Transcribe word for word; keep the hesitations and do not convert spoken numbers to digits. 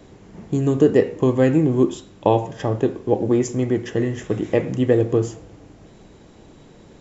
he noted that providing the routes of sheltered walkways may be a challenge for the app developers